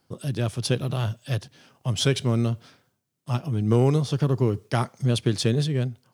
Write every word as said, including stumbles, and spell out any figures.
at jeg fortæller dig, at om seks måneder, nej, om en måned, så kan du gå i gang med at spille tennis igen,